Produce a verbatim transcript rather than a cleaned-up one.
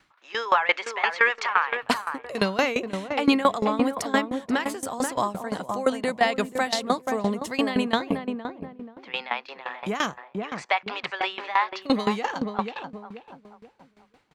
You are a dispenser of time. In a way. In a way. And you know, along with time, Max is also offering a four-liter bag of fresh milk for only three ninety-nine. three ninety-nine? Yeah, yeah. You expect me to believe that? Well, yeah. Well, yeah.